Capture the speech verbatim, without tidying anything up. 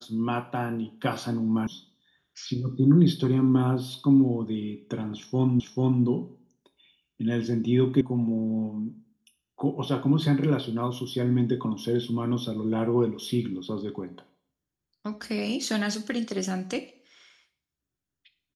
matan y cazan humanos, sino tiene una historia más como de trasfondo, en el sentido que como, o sea, cómo se han relacionado socialmente con los seres humanos a lo largo de los siglos, haz de cuenta. Ok, suena súper interesante.